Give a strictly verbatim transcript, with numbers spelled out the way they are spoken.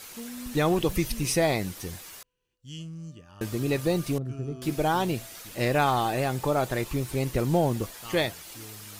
Abbiamo avuto fifty Cent. Nel duemilaventi uno dei suoi vecchi brani era, è ancora tra i più influenti al mondo. Cioè